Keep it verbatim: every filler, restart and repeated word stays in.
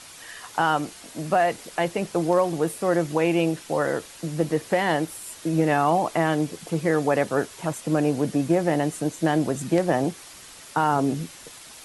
Um, but I think the world was sort of waiting for the defense, you know, and to hear whatever testimony would be given. And since none was given, um,